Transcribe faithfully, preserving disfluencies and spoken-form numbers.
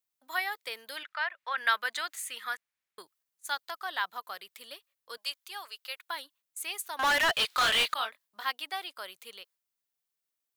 ଉଭୟ ତେନ୍ଦୁଲକର ଓ ନବଜୋତ ସିଂହ ସିନ୍ଧୁ ଶତକ ଲାଭ କରିଥିଲେ ଓ ଦ୍ୱିତୀୟ ୱିକେଟ୍ ପାଇଁ ସେ ସମୟର ଏକ ରେକର୍ଡ ଭାଗିଦାରୀ କରିଥିଲେ।